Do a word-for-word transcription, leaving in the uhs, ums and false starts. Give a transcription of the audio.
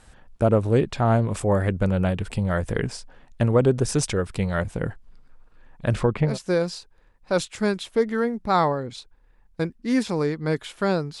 that of late time afore had been a knight of King Arthur's, and wedded the sister of King Arthur. And for King... As this has transfiguring powers, and easily makes friends